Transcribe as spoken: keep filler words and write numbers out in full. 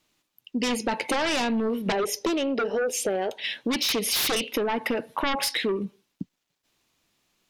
These bacteria move by spinning the whole cell, which is shaped like a corkscrew.